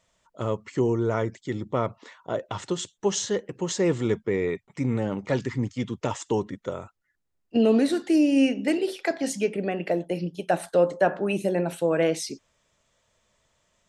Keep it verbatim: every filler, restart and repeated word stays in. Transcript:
α, πιο light κλπ. Α, αυτός πώς, ε, πώς έβλεπε την ε, καλλιτεχνική του ταυτότητα? Νομίζω ότι δεν είχε κάποια συγκεκριμένη καλλιτεχνική ταυτότητα που ήθελε να φορέσει.